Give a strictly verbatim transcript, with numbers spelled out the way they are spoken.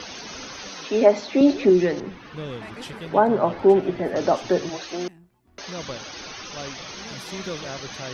She has three children, no, one of whom is an adopted Muslim. No, but like you see those advertisements.